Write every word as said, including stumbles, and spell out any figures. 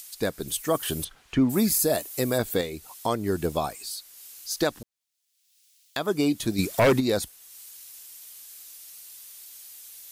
step instructions to reset M F A on your device. Step one. Navigate to the R D S